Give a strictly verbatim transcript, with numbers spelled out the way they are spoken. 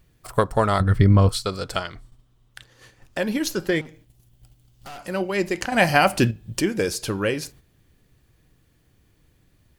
for pornography most of the time. And here's the thing. Uh, in a way, they kind of have to do this to raise